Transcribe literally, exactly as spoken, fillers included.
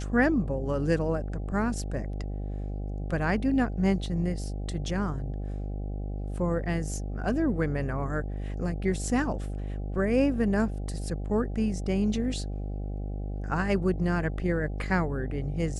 tremble a little at the prospect. But I do not mention this to John, for as other women are, like yourself, brave enough to support these dangers, I would not appear a coward in his